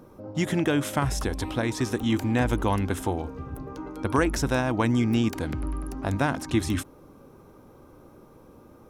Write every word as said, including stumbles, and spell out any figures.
You can go faster to places that you've never gone before. The brakes are there when you need them, and that gives you